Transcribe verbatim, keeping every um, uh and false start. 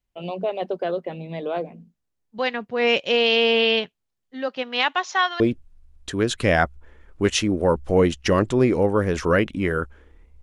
pero nunca me ha tocado que a mí me lo hagan. Bueno, pues eh, lo que me ha pasado to his cap, which he wore poised jauntily over his right ear,